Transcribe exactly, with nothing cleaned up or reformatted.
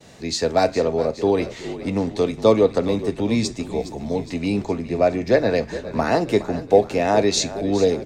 riservati a lavoratori in un territorio altamente turistico, con molti vincoli di vario genere, ma anche con poche aree sicure